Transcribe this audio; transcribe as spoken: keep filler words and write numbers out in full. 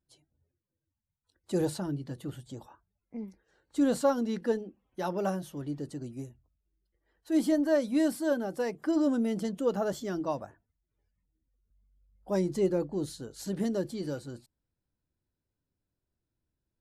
经，就是上帝的救赎计划，嗯，就是上帝跟亚伯拉罕所立的这个约。所以现在约瑟呢，在哥哥们面前做他的信仰告白。关于这段故事，诗篇的记者是